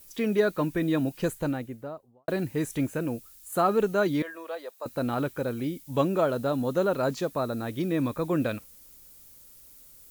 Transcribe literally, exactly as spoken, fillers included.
East India ಕಂಪನಿಯ ಮುಖ್ಯಸ್ಥನಾಗಿದ್ದ Warren ಹೇಸ್ಟಿಂಗ್ಸನು ಸಾವಿರದ ಏಳುನೂರ ಎಪ್ಪತ್ತ ನಾಲ್ಕರಲ್ಲಿ ಬಂಗಾಳದ ಮೊದಲ ರಾಜ್ಯಪಾಲನಾಗಿ ನೇಮಕಗೊಂಡನು.